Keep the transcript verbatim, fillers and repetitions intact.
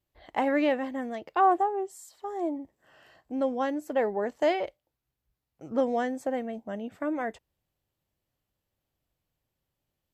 every event I'm like, oh, that was fun. And the ones that are worth it, the ones that I make money from are